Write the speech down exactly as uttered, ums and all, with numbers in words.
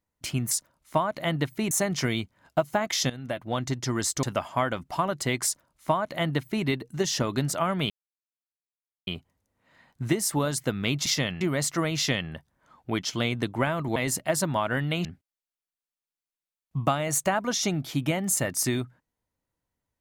eighteenth fought and defeated century, a faction that wanted to restore to the heart of politics fought and defeated the shogun's army. This was the Meiji Restoration, which laid the groundwork as a modern nation. By establishing Kigensetsu,